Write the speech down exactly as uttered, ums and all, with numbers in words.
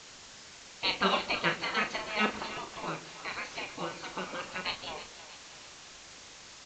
Eta hortik ateratzen dira produktuak, errezilgoan zabalmarkarekin.